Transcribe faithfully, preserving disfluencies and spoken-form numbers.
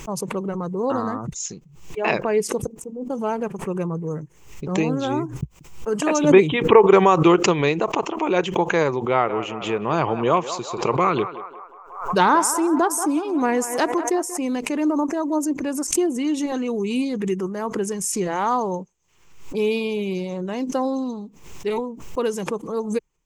Eu sou programadora, ah, né? Sim. E é um é. país que oferece muita vaga para programador. Então, entendi. Já, eu de olho é, se bem que programador também dá para trabalhar de qualquer lugar hoje em dia, não é? Home office o seu trabalho? Dá sim, dá sim, mas é porque assim, né? Querendo ou não, tem algumas empresas que exigem ali o híbrido, né? O presencial. E, né? Então, eu, por exemplo, eu vejo